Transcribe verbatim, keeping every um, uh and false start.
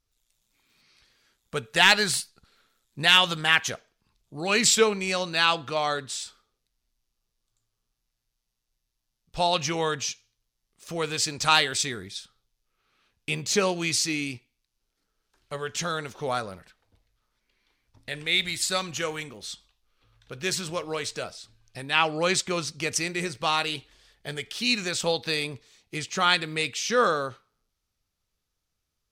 But that is now the matchup. Royce O'Neal now guards Paul George for this entire series until we see a return of Kawhi Leonard. And maybe some Joe Ingles. But this is what Royce does. And now Royce goes gets into his body. And the key to this whole thing is trying to make sure